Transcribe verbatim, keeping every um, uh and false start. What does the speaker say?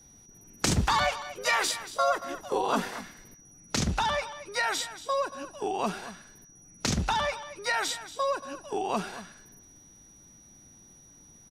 Ай, ешь! О! Ай, ешь! О! Ай, ешь! О!